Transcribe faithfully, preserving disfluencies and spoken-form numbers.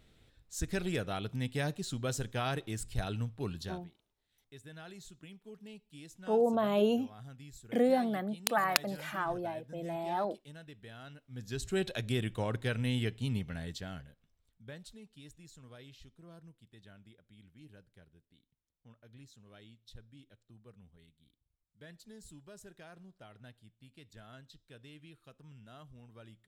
ਸਿਖਰਲੀ ਅਦਾਲਤ ਨੇ ਕਿਹਾ ਕਿ ਸੂਬਾ ਸਰਕਾਰ ਇਸ ਖਿਆਲ ਨੂੰ ਭੁੱਲ ਜਾਵੇ ਇਸ ਦੇ ਨਾਲ ਹੀ ਸੁਪਰੀਮ ਕੋਰਟ ਨੇ ਕੇਸ ਨਾਲรู้ไหมเรื่องนั้นกลายเป็นข่าวใหญ่ไปแล้วਇਹਨਾਂ ਦੇ ਬਿਆਨ ਮੈਜਿਸਟ੍ਰੇਟ ਅੱਗੇ ਰਿਕਾਰਡ ਕਰਨੇ ਯਕੀਨੀ ਬਣਾਏ ਜਾਣ ਬੈਂਚ ਨੇ ਕੇਸ ਦੀ ਸੁਣਵਾਈ ਸ਼ੁੱਕਰਵਾਰ ਨੂੰ ਕੀਤੇ ਜਾਣ ਦੀ ਅਪੀਲ ਵੀ ਰੱਦ ਕਰ ਦਿੱਤੀ ਹੁਣ ਅਗਲੀ ਸੁਣਵਾਈ ਛੱਬੀ ਅਕਤੂਬਰ ਨੂੰ ਹੋਏਗੀ ਬੈਂਚ ਨੇ ਸੂਬਾ ਸਰਕਾਰ ਨੂੰ ਤਾੜਨਾ ਕੀਤੀ ਕਿ ਜਾਂਚ ਕਦੇ ਵੀ ਖਤਮ ਨਾ ਹੋਣ ਵਾਲੀ